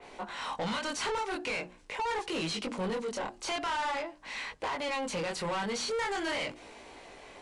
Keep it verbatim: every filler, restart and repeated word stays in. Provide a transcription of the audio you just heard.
엄마도 참아볼게. 평화롭게 이 시기 보내보자. 제발. 딸이랑 제가 좋아하는 신나는 앱